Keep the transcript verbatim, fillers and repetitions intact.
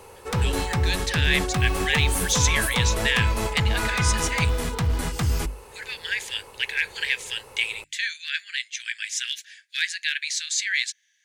No more good times. I'm ready for serious now. And a guy says, hey, what about my fun? Like, I want to have fun dating too. I want to enjoy myself. Why has it got to be so serious?